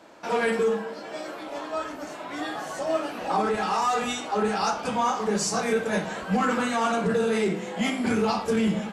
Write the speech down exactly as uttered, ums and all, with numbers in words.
அவருடைய ஆவி, அவருடைய ஆத்மா, அவருடைய சரீரத்தை முழுமையான விடுதலை இன்று ராத்திரி